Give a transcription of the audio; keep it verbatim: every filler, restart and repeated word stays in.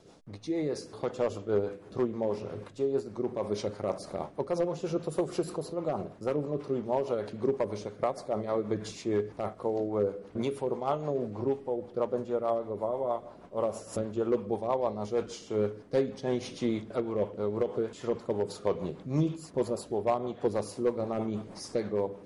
Gdzie jest chociażby Trójmorze? Gdzie jest Grupa Wyszehradzka? Okazało się, że to są wszystko slogany. Zarówno Trójmorze, jak i Grupa Wyszehradzka miały być taką nieformalną grupą, która będzie reagowała oraz będzie lobbowała na rzecz tej części Europy, Europy Środkowo-Wschodniej. Nic poza słowami, poza sloganami z tego